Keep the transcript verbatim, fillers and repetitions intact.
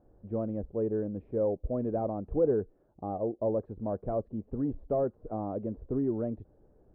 joining us later in the show, pointed out on Twitter, uh, Alexis Markowski, three starts uh, against three ranked